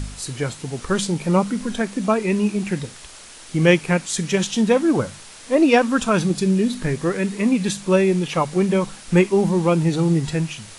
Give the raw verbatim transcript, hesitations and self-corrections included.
The suggestible person cannot be protected by any interdict. He may catch suggestions everywhere. Any advertisement in the newspaper and any display in the shop window may overrun his own intentions.